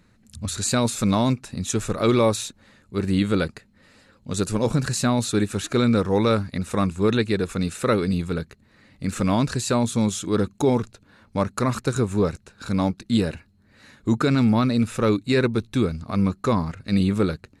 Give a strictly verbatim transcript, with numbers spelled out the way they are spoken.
Ons gesels vanaand en so vir oulaas oor die huwelik. Ons het vanoggend gesels oor die verskillende rolle en verantwoordelikhede van die vrou in die huwelik. En vanaand gesels ons oor 'n kort, maar kragtige woord, genaamd eer. Hoe kan 'n man en vrou eer betoon aan mekaar in die huwelik?